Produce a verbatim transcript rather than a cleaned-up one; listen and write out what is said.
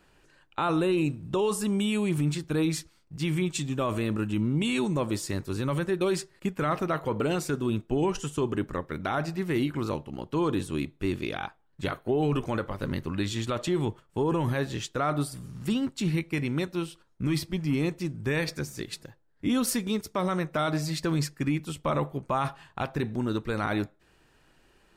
A Lei doze mil e vinte e três, de vinte de novembro de mil novecentos e noventa e dois, que trata da cobrança do Imposto sobre Propriedade de Veículos Automotores, o I P V A. De acordo com o Departamento Legislativo, foram registrados vinte requerimentos no expediente desta sexta. E os seguintes parlamentares estão inscritos para ocupar a tribuna do plenário: